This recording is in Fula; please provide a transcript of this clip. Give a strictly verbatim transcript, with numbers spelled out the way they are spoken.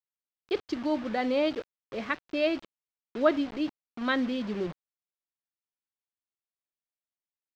ƴetti goobu daneejo e hakkeejo waɗi ɗi mandeeji mum